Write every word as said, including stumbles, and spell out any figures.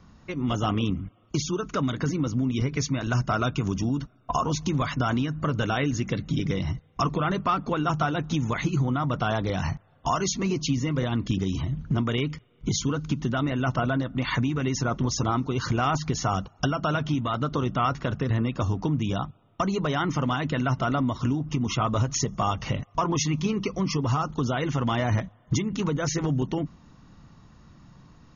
मज़ामीन। इस सूरत का मरकजी मजमून यह है कि इसमें अल्लाह ताला के वजूद और उसकी वहदानियत पर दलाइल जिक्र किए गए हैं और कुरान पाक को अल्लाह ताला की वही होना बताया गया है और इसमें ये चीजें बयान की गई हैं। नंबर एक, इस सूरत की इब्तिदा में अल्लाह ताला ने अपने हबीब अलैहिस्सलातु वस्सलाम को इखलास के साथ अल्लाह ताला की इबादत और इताअत करते रहने का हुक्म दिया और ये बयान फरमाया कि अल्लाह ताला मखलूक की मुशाबहत से पाक है और मुशरिकीन के उन शुबहात को ज़ाइल फरमाया है जिनकी वजह से वो बुतों